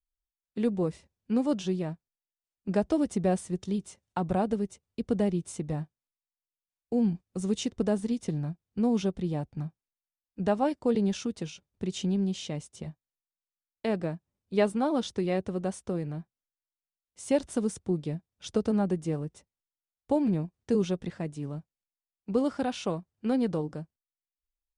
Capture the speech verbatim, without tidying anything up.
Любовь, ну вот же я. Готова тебя осветлить, обрадовать и подарить себя. Ум звучит подозрительно, но уже приятно. Давай, коли не шутишь, причини мне счастье. Эго, я знала, что я этого достойна. Сердце в испуге, что-то надо делать. Помню, ты уже приходила. Было хорошо, но недолго.